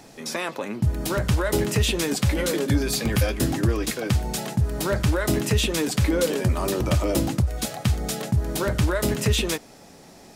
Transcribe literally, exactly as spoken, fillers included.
Sampling. Re repetition is good. You could do this in your bedroom. You really could. Re repetition is good. Getting under the hood. Re repetition.